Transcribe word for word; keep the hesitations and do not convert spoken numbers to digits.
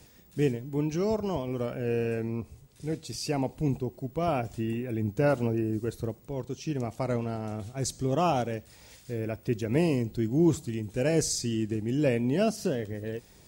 Bene, buongiorno. Allora, ehm, noi ci siamo appunto occupati all'interno di questo rapporto cinema a, fare una, a esplorare eh, l'atteggiamento, i gusti, gli interessi dei millennials, eh, che